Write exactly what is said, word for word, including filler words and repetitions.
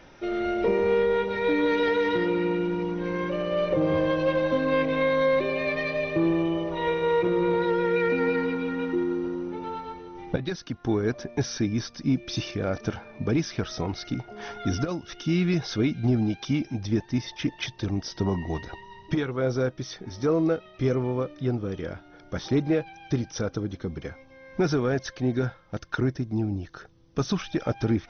Одесский поэт, эссеист и психиатр Борис Херсонский издал в Киеве свои дневники две тысячи четырнадцатого года. Первая запись сделана первого января, последняя – тридцатого декабря. Называется книга «Открытый дневник». Послушайте отрывки